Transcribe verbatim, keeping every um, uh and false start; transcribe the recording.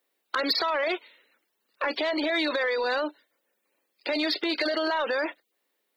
I'm sorry. I can't hear you very well. Can you speak a little louder?